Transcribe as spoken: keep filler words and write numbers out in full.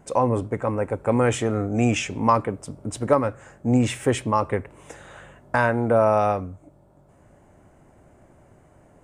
It's almost become like a commercial niche market. It's become a niche fish market. And uh,